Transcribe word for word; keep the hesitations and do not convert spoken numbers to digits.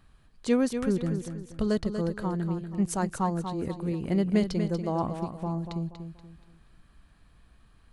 Jurisprudence, political economy, and psychology agree in admitting the law of equality.